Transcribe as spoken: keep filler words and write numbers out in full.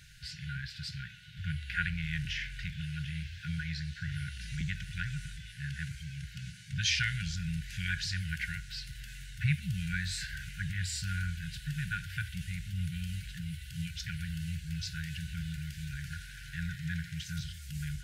So, you know, it's just like good cutting edge technology, amazing product. We get to play with it and have a whole lot of fun. This show is in five semi-trucks. People-wise, I guess uh, it's probably about fifty people involved in what's going on on the stage, including the local labour. And then, of course, there's all the